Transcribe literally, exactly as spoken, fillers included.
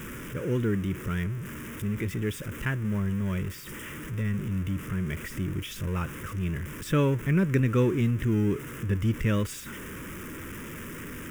the older D prime, and you can see there's a tad more noise than in D prime X T, which is a lot cleaner. So I'm not gonna go into the details